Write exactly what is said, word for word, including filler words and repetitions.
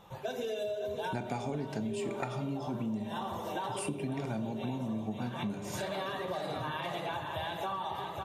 La parole est à Monsieur Arnaud Robinet, pour soutenir l'amendement numéro vingt-neuf.